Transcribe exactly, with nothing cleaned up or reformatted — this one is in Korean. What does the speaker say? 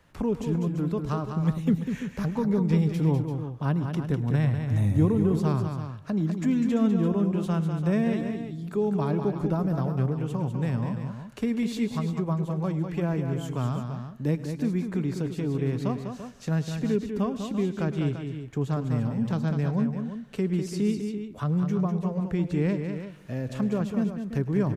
프로 질문들도 다 국민의힘 당권 경쟁이 주로 많이 있기 때문에 네. 여론조사 한 일주일 전 여론조사인데 이거 말고 그 다음에 나온 여론조사가 없네요. 케이비씨 광주방송과 유피아이 뉴스가 넥스트 위크 리서치에 의뢰해서 지난 십일일부터 십이일까지 조사한 내용, 자세한 내용은 케이비씨 광주방송 홈페이지에 참조하시면 되고요.